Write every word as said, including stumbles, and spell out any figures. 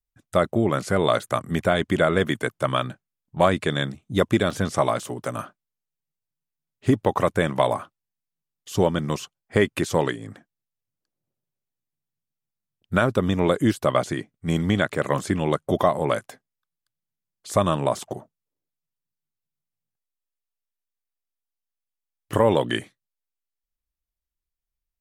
tai kuulen sellaista, mitä ei pidä levitettämän, vaikenen ja pidän sen salaisuutena. Hippokrateen vala. Suomennus Heikki Soliin. Näytä minulle ystäväsi, niin minä kerron sinulle, kuka olet. Sananlasku. Prologi.